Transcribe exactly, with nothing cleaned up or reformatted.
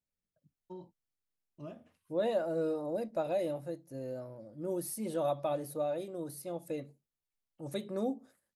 Ouais. Ouais, euh, ouais, pareil, en fait, euh, nous aussi, genre, à part les soirées, nous aussi, on fait, en fait, nous,